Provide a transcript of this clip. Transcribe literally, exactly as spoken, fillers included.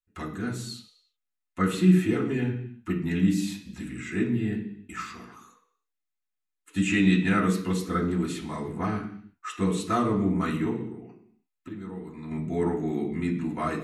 погас. По всей ферме поднялись движение и шорох. В течение дня распространилась молва, что старому майору, премированному Борову Мидлвайт,